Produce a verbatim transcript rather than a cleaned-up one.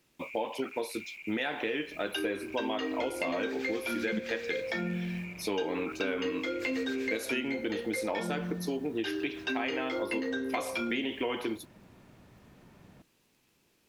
Porto kostet mehr Geld als der Supermarkt außerhalb, obwohl es dieselbe Kette ist. So, und ähm, deswegen bin ich ein bisschen außerhalb gezogen. Hier spricht keiner, also fast wenig Leute im Supermarkt.